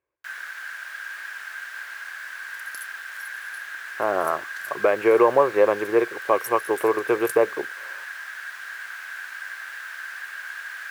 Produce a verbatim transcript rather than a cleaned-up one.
Ha, bence öyle olmaz ya. Bence bilerek farklı farklı otolar üretebilir. Belki